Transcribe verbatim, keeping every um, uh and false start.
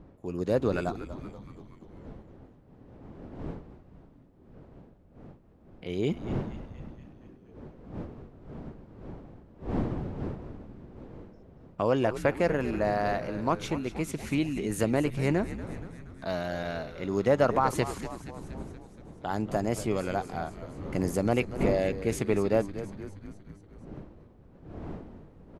والوداد ولا لا؟ ايه هقول لك، فاكر ال- الماتش اللي كسب فيه الزمالك هنا آه الوداد أربعة صفر؟ انت ناسي ولا لا؟ كان الزمالك آه، كسب الوداد.